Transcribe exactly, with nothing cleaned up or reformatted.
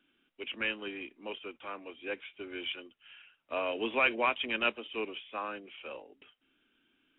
which mainly, most of the time was the X Division, uh, was like watching an episode of Seinfeld.